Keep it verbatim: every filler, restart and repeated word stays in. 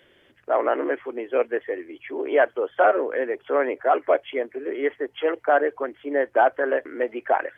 la un anume furnizor de serviciu, iar dosarul electronic al pacientului este cel care conține datele medicale.